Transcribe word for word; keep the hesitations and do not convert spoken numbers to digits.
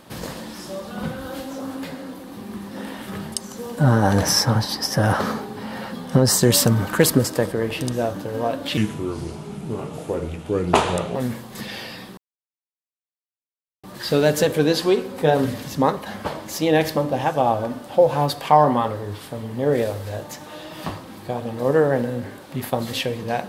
Uh, so it's just, uh, notice there's some Christmas decorations out there, a lot cheaper, but not quite as bright as that one. So that's it for this week, um, this month. See you next month. I have a whole house power monitor from Neurio that got an order, and it'll be fun to show you that.